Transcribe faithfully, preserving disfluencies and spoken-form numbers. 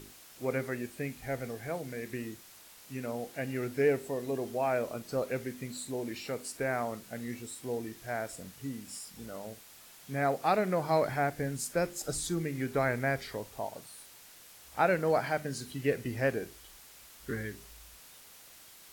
whatever you think heaven or hell may be, you know, and you're there for a little while until everything slowly shuts down and you just slowly pass in peace, you know. Now, I don't know how it happens. That's assuming you die a natural cause. I don't know what happens if you get beheaded. Right.